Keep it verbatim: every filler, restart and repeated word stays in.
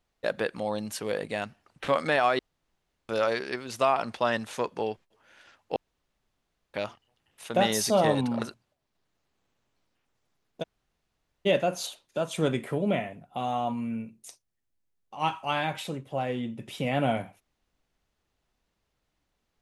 get a bit more into it again. But mate, I, it was that and playing football or for that's, me as a kid. Um, yeah, that's that's really cool, man. Um, I I actually played the piano.